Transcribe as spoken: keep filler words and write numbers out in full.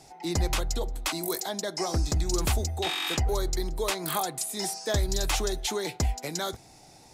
Inepa top, iwe underground, ndiwe mfuko. The boy been going hard since time ya chwe chwe. And now